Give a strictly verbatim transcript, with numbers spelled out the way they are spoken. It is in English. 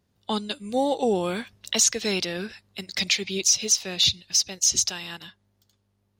On "More Ore", Escovedo contributes his version of Spencer's Diana.